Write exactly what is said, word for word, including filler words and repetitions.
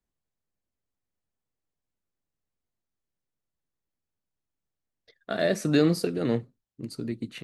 Ah, essa daí eu não sabia, não. Não sabia que tinha.